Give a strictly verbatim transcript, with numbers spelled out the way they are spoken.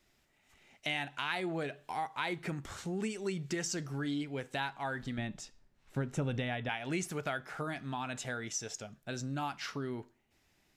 And I would, I completely disagree with that argument for till the day I die, at least with our current monetary system. That is not true